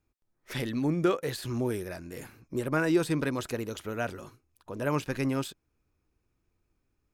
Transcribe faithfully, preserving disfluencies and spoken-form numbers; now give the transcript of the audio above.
El mundo es muy grande. Mi hermana y yo siempre hemos querido explorarlo. Cuando éramos pequeños...